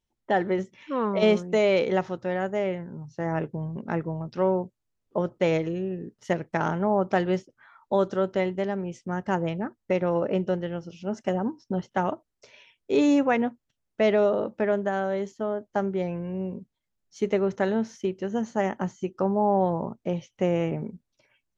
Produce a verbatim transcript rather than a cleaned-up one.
Tal vez Ay, este, la foto era de, no sé, algún, algún otro hotel cercano o tal vez otro hotel de la misma cadena, pero en donde nosotros nos quedamos no estaba. Y bueno, pero, pero dado eso, también, si te gustan los sitios así, así como este